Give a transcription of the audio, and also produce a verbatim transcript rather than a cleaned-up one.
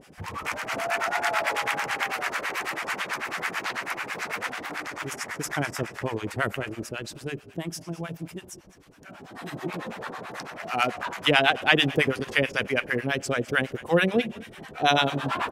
This, this kind of stuff totally terrified me, so I just said thanks to my wife and kids. Uh, yeah, I, I didn't think there was a chance I'd be up here tonight, so I drank accordingly. Um,